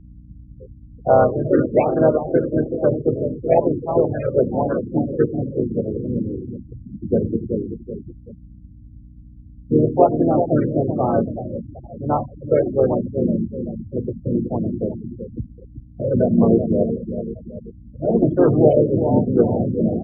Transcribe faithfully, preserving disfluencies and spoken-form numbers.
Uh, this is wrapping up our Christmas festival. Travis Holland has a lot of two Christmases that are in the We're reflecting on twenty twenty-five. We're not prepared for anything with the twenty twenty-six. That money is ready. I'm not sure who else is on your own.